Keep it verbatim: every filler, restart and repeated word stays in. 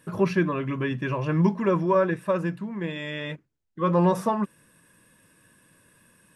accroché dans la globalité. Genre, j'aime beaucoup la voix, les phases et tout, mais tu vois, dans l'ensemble,